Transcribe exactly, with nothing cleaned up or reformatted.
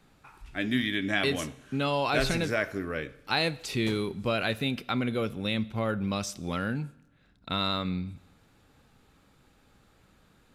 I knew you didn't have it's, one. No, I was That's exactly to, right. I have two, but I think I'm going to go with Lampard must learn. Um,